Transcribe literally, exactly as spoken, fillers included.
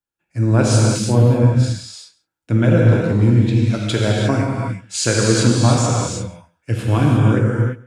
In less than four minutes, the medical community up to that point said it was impossible. If one were